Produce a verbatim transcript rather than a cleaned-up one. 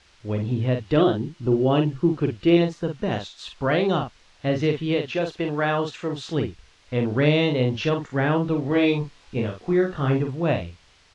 When he had done, the one who could dance the best sprang up, as if he had just been roused from sleep, and ran and jumped round the ring in a queer kind of way.